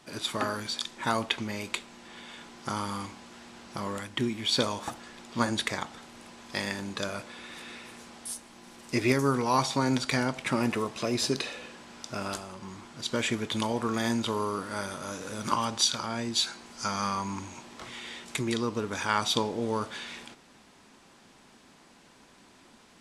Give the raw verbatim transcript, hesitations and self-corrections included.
as far as how to make uh, or uh, do-it-yourself lens cap. And uh, if you ever lost lens cap trying to replace it, um, especially if it's an older lens or uh, an odd size, um, it can be a little bit of a hassle. Or